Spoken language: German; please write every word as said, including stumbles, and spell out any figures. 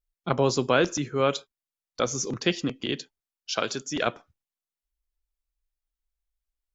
Aber sobald sie hört, dass es um Technik geht, schaltet sie ab.